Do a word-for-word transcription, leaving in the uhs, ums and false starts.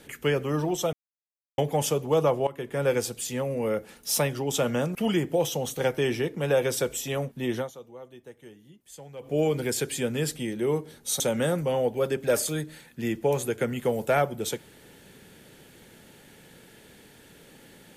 Occupé à deux jours semaine. Donc, on se doit d'avoir quelqu'un à la réception euh, cinq jours semaine. Tous les postes sont stratégiques, mais la réception, les gens se doivent d'être accueillis. Puis, si on n'a pas une réceptionniste qui est là cinq semaines, ben, on doit déplacer les postes de commis comptable ou de secrétaire.